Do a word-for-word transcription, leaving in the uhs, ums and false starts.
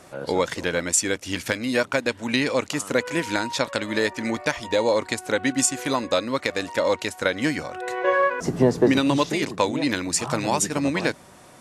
وخلال مسيرته الفنية قاد بوليه أوركسترا كليفلاند شرق الولايات المتحدة وأوركسترا بي بي سي في لندن وكذلك أوركسترا نيويورك. من النمطي القول إن الموسيقى المعاصرة مملة